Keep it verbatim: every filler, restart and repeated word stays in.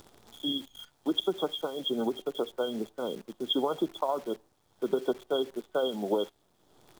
see which bits are changing and which bits are staying the same, because you want to target the bit that stays the same with